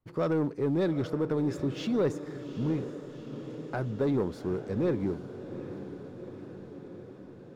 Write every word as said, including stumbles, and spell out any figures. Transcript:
вкладываем энергию, чтобы этого не случилось, мы отдаем свою энергию